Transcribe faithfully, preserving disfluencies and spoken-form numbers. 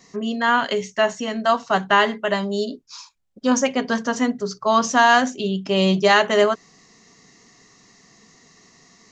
Mina está siendo fatal para mí. Yo sé que tú estás en tus cosas y que ya te debo